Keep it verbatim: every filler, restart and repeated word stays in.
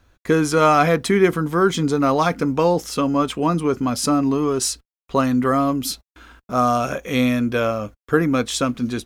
because uh, I had two different versions and I liked them both so much. One's with my son Lewis playing drums, uh, and uh, pretty much something just